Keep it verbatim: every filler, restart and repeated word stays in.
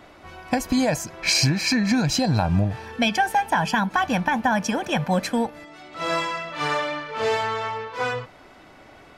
S B S 时事热线栏目，每周三早上八点半到九点播出。